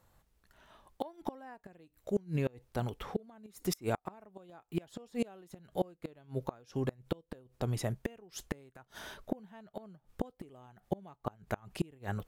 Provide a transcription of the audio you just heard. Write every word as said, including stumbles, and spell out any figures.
Onko lääkäri kunnioittanut humanistisia arvoja ja sosiaalisen oikeudenmukaisuuden toteuttamisen perusteita, kun hän on potilaan omakantaan kirjannut